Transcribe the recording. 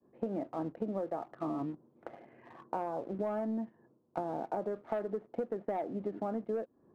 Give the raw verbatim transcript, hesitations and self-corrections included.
ping it on pingler dot com. Uh, one uh, other part of this tip is that you just want to do it